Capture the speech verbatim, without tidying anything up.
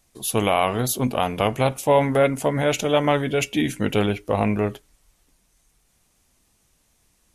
Solaris und andere Plattformen werden vom Hersteller mal wieder stiefmütterlich behandelt.